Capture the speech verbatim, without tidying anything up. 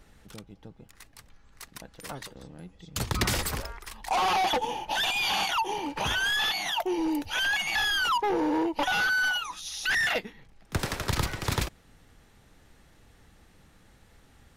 It's okay, it's okay. Baca baca right. Oh! Oh shit!